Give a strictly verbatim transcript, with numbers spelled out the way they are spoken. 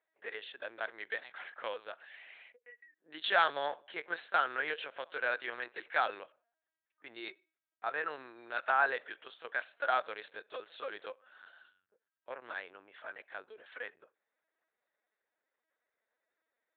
riesce ad andarmi bene qualcosa. Diciamo che quest'anno io ci ho fatto relativamente il callo, quindi avere un Natale piuttosto castrato rispetto al solito ormai non mi fa né caldo né freddo.